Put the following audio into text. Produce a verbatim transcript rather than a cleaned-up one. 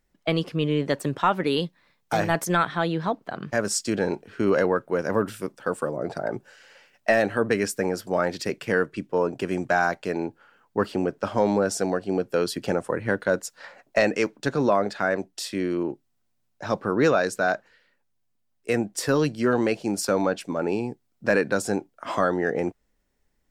any community that's in poverty, and I, that's not how you help them. I have a student who I work with. I've worked with her for a long time, and her biggest thing is wanting to take care of people and giving back and working with the homeless and working with those who can't afford haircuts. And it took a long time to help her realize that until you're making so much money that it doesn't harm your income,